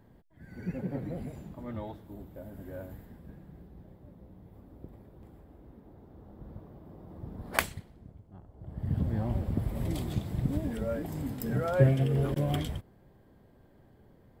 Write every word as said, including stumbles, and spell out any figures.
I'm an old school kind of guy. You're right. You're right.